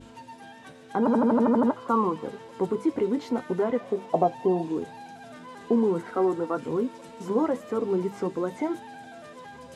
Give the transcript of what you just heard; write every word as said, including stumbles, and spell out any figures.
Она санузел, по пути привычно ударится об все углы. Умылась холодной водой, зло растерла лицо полотенцем